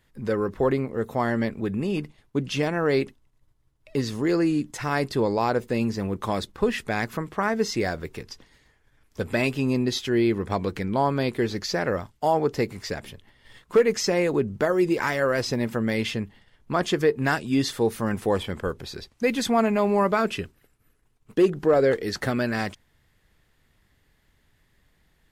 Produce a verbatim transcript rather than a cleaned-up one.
the reporting requirement would need would generate is really tied to a lot of things and would cause pushback from privacy advocates. The banking industry, Republican lawmakers, et cetera, all would take exception. Critics say it would bury the I R S in information, much of it not useful for enforcement purposes. They just want to know more about you. Big Brother is coming at you.